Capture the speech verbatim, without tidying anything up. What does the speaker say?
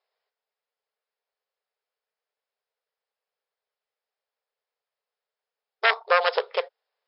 어, 너무 좋겠다.